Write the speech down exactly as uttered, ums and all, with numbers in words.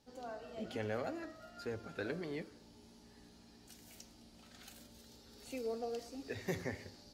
Todavía. ¿Y quién le va a dar? Si el pastel es mío. Si vos lo decís.